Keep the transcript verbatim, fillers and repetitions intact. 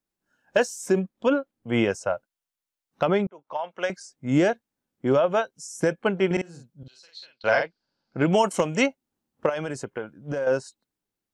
a simple V S R. Coming to complex, here you have a serpentinous dissection tract removed from the primary septal. The